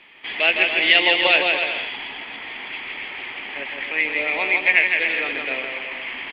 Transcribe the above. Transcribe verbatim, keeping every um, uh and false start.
But it's a yellow bus. That's the only thing that's good on the boat.